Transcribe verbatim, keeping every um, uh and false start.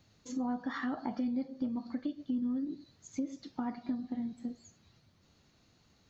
Walker have attended Democratic Unionist Party conferences.